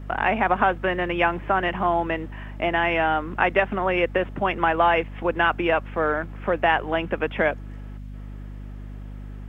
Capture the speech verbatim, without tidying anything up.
I have a husband and a young son at home, and and I um I definitely at this point in my life would not be up for for that length of a trip.